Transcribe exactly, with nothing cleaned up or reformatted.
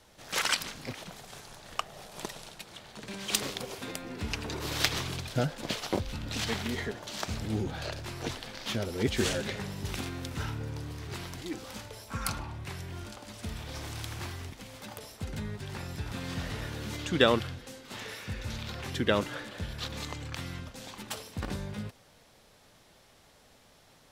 Huh? It's a big year. Ooh. Shot of matriarch. Ew. Two down. Two down.